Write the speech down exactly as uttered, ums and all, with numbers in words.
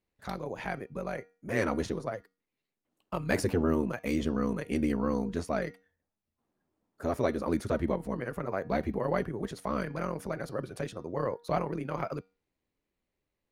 Chicago would have it. But like, man, I wish it was like a Mexican room, an Asian room, an Indian room, just like, because I feel like there's only two types of people I perform in front of, like black people or white people, which is fine, but I don't feel like that's a representation of the world. So I don't really know how other